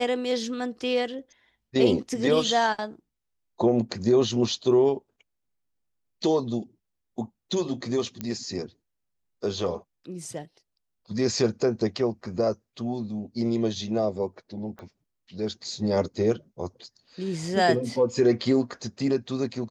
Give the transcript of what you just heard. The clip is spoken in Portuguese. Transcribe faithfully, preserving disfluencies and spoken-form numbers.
era mesmo manter a Sim, Deus, integridade. como que Deus mostrou todo o, tudo o que Deus podia ser a Jó. Exato. Podia ser tanto aquele que dá tudo inimaginável que tu nunca pudeste sonhar ter, ou tu- e também Exato. pode ser aquilo que te tira tudo aquilo